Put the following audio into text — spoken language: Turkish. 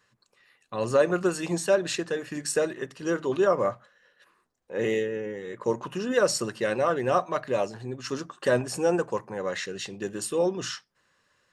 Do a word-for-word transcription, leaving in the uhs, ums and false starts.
Alzheimer'da zihinsel bir şey, tabii fiziksel etkileri de oluyor ama e, korkutucu bir hastalık yani abi, ne yapmak lazım? Şimdi bu çocuk kendisinden de korkmaya başladı. Şimdi dedesi olmuş.